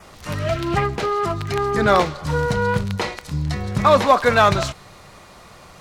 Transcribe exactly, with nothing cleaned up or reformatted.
You know, I was walking down the street